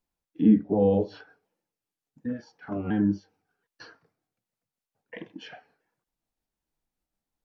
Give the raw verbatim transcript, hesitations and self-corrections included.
equals this times range.